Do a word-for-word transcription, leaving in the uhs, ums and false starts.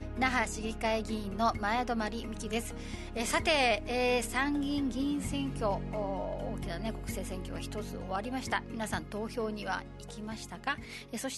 那覇市議会議員の前泊美希です。えさて、えー、参議院議員選挙、大きな、ね、国政選挙が一つ終わりました。皆さん投票には行きましたか？えそして